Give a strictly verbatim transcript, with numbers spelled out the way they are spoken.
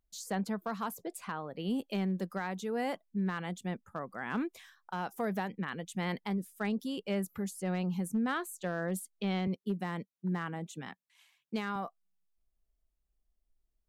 Center for Hospitality in the Graduate Management Program uh, for Event Management, and Frankie is pursuing his master's in Event Management. Now,